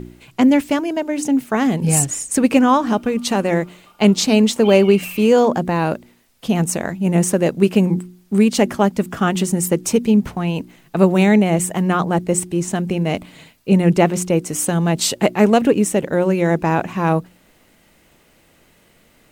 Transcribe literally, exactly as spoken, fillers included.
and their family members and friends. Yes. So we can all help each other and change the way we feel about cancer, you know, so that we can reach a collective consciousness, the tipping point of awareness, and not let this be something that, you know, devastates us so much. I, I loved what you said earlier about how